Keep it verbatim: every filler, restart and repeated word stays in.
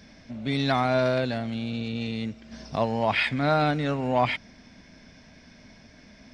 رب العالمين الرحمن الرحيم